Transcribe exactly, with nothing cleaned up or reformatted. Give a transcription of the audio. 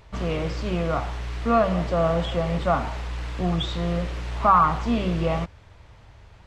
铁细软，润则旋转。五十，法纪严。